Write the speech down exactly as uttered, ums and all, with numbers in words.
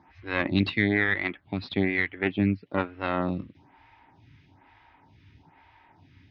the anterior and posterior divisions of the